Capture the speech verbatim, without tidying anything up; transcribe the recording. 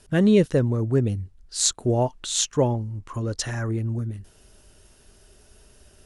Many of them were women, squat, strong, proletarian women.